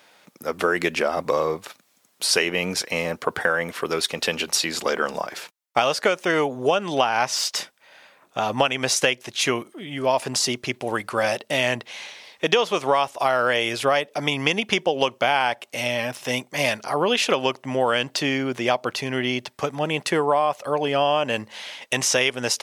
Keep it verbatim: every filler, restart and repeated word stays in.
a very good job of savings and preparing for those contingencies later in life. All right, let's go through one last uh, money mistake that you you often see people regret, and it deals with Roth I R As, right? I mean, many people look back and think, man, I really should have looked more into the opportunity to put money into a Roth early on and, and save in this